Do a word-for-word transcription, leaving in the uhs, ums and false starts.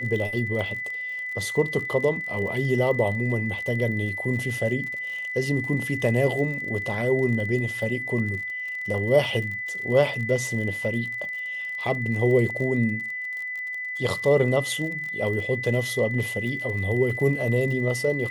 بلعيب واحد. بس كرة القدم او اي لعبة عموما محتاجة ان يكون في فريق، لازم يكون في تناغم وتعاون ما بين الفريق كله. لو واحد واحد بس من الفريق حب ان هو يكون يختار نفسه او يحط نفسه قبل الفريق، او ان هو يكون اناني مثلا